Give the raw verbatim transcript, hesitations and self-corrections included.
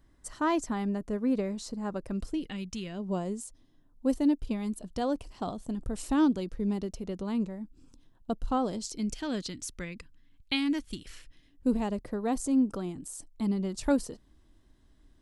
It's high time that the reader should have a complete idea was, with an appearance of delicate health and a profoundly premeditated languor, a polished, intelligent sprig, and a thief, who had a caressing glance and an atrocious